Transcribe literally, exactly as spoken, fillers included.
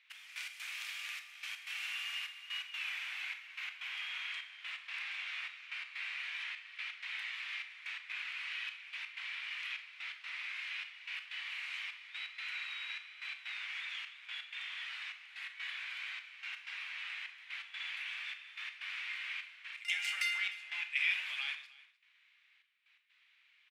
Guess referee's a lot to handle, but I just